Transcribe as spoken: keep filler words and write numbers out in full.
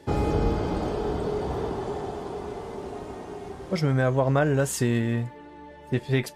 Moi je me mets à avoir mal là, c'est c'est fait exprès.